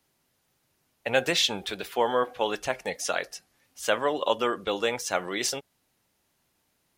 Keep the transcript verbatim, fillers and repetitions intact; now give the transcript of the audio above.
In addition to the former Polytechnic site, several other buildings have recently